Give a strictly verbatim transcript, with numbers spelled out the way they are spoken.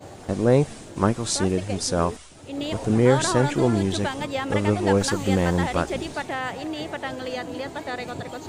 At length, Michael seated himself with the mere sensual music of the voice of the man in buttons.